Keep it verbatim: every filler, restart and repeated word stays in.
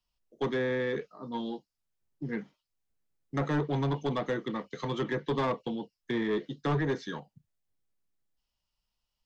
ここで、あの、ね、仲女の子仲良くなって彼女ゲットだと思って行ったわけですよ。